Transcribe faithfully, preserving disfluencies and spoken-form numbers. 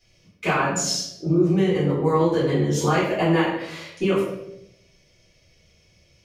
God's movement in the world and in his life, and that, you know,